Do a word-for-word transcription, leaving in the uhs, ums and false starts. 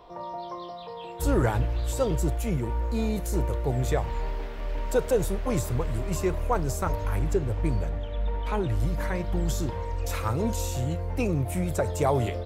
自然甚至具有医治的功效。这正是为什么有一些患上癌症的病人，他离开都市，长期定居在郊野。